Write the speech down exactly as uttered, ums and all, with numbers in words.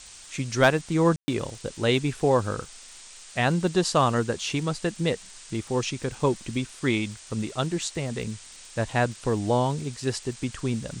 She dreaded the ordeal that lay before her, and the dishonor that she must admit before she could hope to be freed from the understanding that had for long existed between them.